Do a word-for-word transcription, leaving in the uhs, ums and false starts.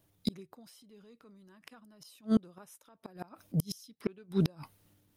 Il est considéré comme une incarnation de Rastrapala, disciple de Bouddha.